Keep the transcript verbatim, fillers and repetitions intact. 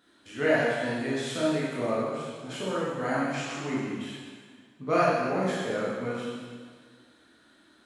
Dressed in his Sunday clothes, a sort of brownish tweed, but the waistcoat was